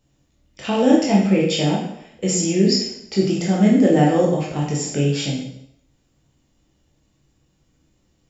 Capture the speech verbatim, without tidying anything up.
Colour temperature is used to determine the level of participation.